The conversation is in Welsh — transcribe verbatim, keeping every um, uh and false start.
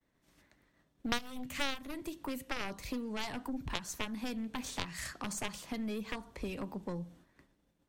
Mae'n car yn digwydd bod rhywle o gwmpas fan hyn bellach os all hynny helpu o gwbl.